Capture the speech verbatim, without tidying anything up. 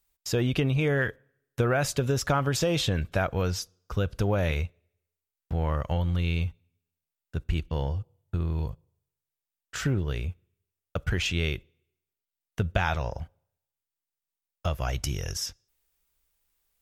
So you can hear the rest of this conversation that was clipped away for only the people who truly appreciate the battle of ideas.